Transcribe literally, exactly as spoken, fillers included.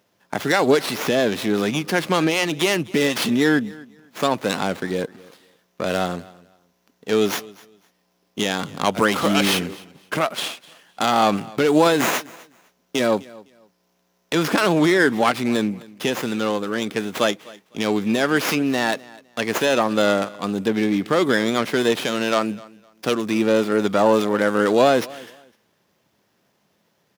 I forgot what she said. But she was like, "You touch my man again, bitch, and you're something." I forget. But um, it was, yeah, I'll break crush, you. Crush. Um, but it was, you know, it was kind of weird watching them kiss in the middle of the ring because it's like, you know, we've never seen that. Like I said, on the on the W W E programming, I'm sure they've shown it on Total Divas or the Bellas or whatever it was.